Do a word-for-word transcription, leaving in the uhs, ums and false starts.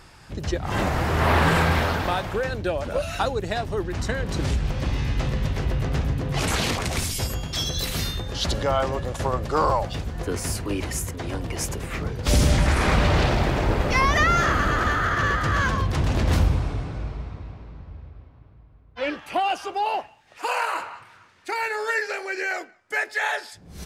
the job. My granddaughter, I would have her return to me. Just a guy looking for a girl. The sweetest and youngest of fruits. Get out! Impossible! Ha! Trying to reason with you, bitches!